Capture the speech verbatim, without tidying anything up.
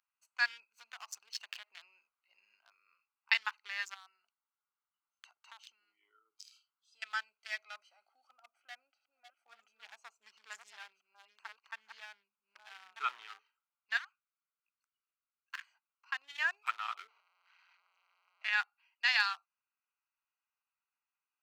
Dann sind da auch so Lichterketten in, in ähm, Einmachgläsern, Ta- Taschen. Jemand, der, glaube ich, einen Kuchen abflemmt. Und wie heißt das? Nicht Glasieren, Kandieren. Planieren. Ne? Panieren? Panade? Ja, naja.